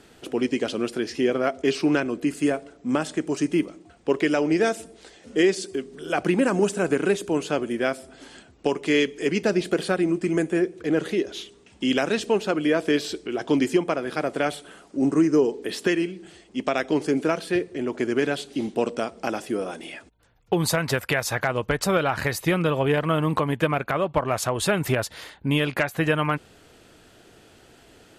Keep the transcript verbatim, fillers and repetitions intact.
Las políticas a nuestra izquierda es una noticia más que positiva, porque la unidad es la primera muestra de responsabilidad porque evita dispersar inútilmente energías. Y la responsabilidad es la condición para dejar atrás un ruido estéril y para concentrarse en lo que de veras importa a la ciudadanía. Un Sánchez que ha sacado pecho de la gestión del Gobierno en un comité marcado por las ausencias. Ni el castellano